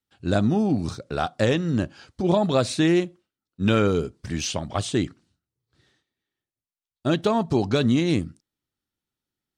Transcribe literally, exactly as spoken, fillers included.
l'amour, la haine, pour embrasser, ne plus s'embrasser. Un temps pour gagner,